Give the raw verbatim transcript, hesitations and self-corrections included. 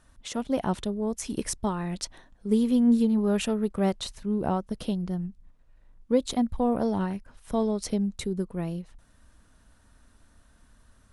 Shortly afterwards he expired, leaving universal regret throughout the kingdom. Rich and poor alike followed him to the grave.